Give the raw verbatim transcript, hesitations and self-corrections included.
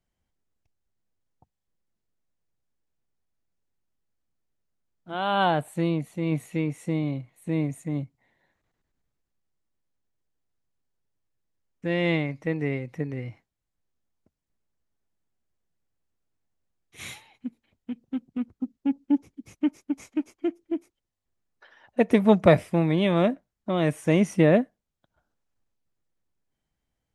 Ah, sim, sim, sim, sim, sim, sim. Sim, entendi, entendi. É tipo um perfuminho, é? Uma essência, é?